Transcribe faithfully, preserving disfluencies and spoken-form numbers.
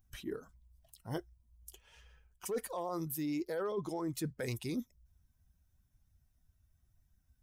pure. All right. Click on the arrow going to banking.